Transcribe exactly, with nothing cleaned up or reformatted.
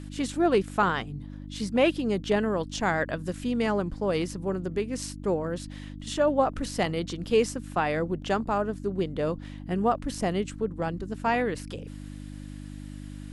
She's really fine. She's making a general chart of the female employees of one of the biggest stores to show what percentage, in case of fire, would jump out of the window and what percentage would run to the fire escape.